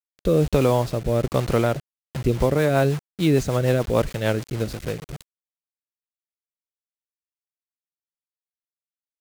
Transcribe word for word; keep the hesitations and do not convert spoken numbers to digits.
Todo esto lo vamos a poder controlar en tiempo real y de esa manera poder generar distintos efectos.